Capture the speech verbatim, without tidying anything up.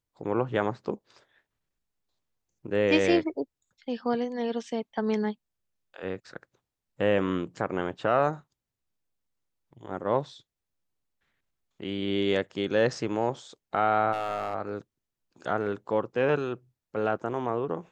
¿cómo los llamas tú? Sí, sí, De, fri- frijoles negros sí, también hay. exacto. Em, carne mechada, un arroz. Y aquí le decimos al, al corte del plátano maduro,